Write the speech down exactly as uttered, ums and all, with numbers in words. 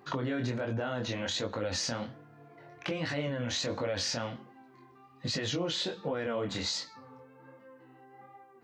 escolheu de verdade no seu coração. Quem reina no seu coração? Jesus ou Herodes?